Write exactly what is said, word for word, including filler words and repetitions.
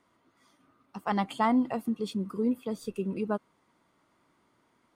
Auf einer kleinen öffentlichen Grünfläche gegenüber